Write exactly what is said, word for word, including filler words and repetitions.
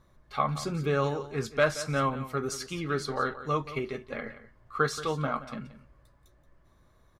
Thompsonville is best known for the ski resort located there, Crystal Mountain.